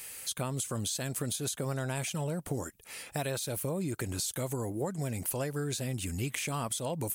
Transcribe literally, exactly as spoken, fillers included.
This comes from San Francisco International Airport. At S F O, you can discover award-winning flavors and unique shops all before